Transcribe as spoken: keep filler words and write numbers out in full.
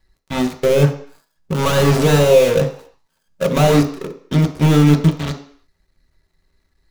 física, né? Mas é, é mais em, em,